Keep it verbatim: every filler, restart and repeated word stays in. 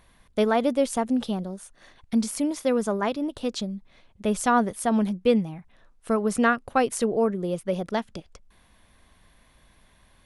They lighted their seven candles, and as soon as there was a light in the kitchen, they saw that someone had been there, for it was not quite so orderly as they had left it.